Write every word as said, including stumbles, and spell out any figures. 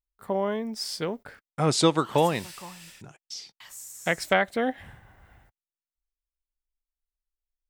coins, silk. Oh, silver coin. Silver coin. Nice. Yes. X Factor.